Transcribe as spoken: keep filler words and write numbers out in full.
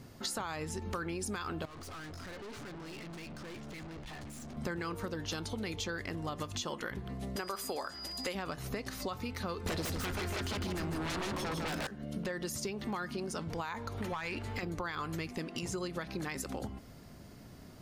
Size, Bernese Mountain Dogs are incredibly friendly and make great family pets. They're known for their gentle nature and love of children. Number four, they have a thick, fluffy coat that is perfect for keeping them warm in cold weather. Their distinct markings of black, white, and brown make them easily recognizable.